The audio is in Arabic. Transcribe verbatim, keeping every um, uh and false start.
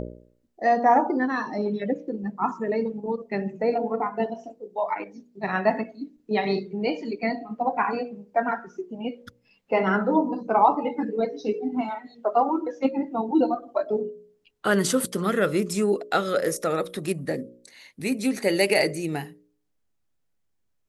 آه، تعرفي ان انا يعني عرفت ان في عصر ليلى مراد كانت ليلى مراد عندها غسالة اطباق عادي وكان عندها تكييف. يعني الناس اللي كانت من طبقه عاليه في المجتمع في الستينات كان عندهم الاختراعات اللي احنا دلوقتي شايفينها، يعني تطور، بس هي كانت موجوده برضه في وقتهم. انا شفت مرة فيديو أغ... استغربته جدا. فيديو لثلاجة قديمة.